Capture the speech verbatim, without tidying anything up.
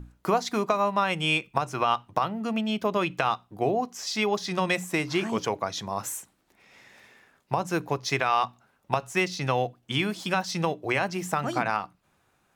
詳しく伺う前に、まずは番組に届いた豪津市推しのメッセージご紹介します、はい、まずこちら、松江市の伊予東の親父さんから、はい、